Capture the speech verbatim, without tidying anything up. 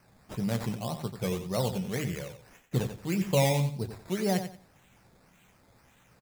To mention offer code Relevant Radio, get a free phone with free access.